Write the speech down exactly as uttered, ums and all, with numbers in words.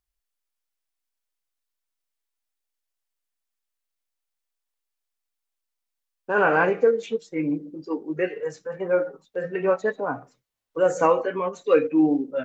না না নারীটা সব সেমই কিন্তু ওদের স্পেশাল স্পেশালিটি হচ্ছে না ওরা সাউথের মানুষ তো একটু